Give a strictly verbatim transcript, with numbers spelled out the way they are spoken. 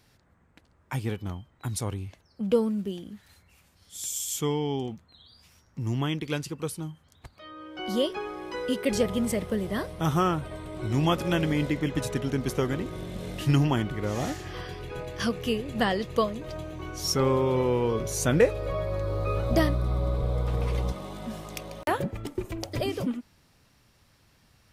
I get it now. I'm sorry. Don't be. So నువ్వు మా ఇంటికి లంచ్కి ఎప్పుడు వస్తున్నావు? ఏ ఇక్కడ జరిగింది సరిపోలేదా? ఆహా, నువ్వు మాత్రం నన్ను మీ ఇంటికి పిలిపించి తిట్లు తినిపిస్తావు కానీ నువ్వు మా ఇంటికి రావా? Okay, valid point. So Sunday done. లేదు